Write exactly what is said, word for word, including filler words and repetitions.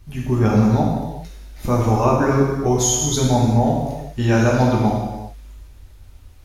du Gouvernement, favorable au sous-amendement et à l'amendement.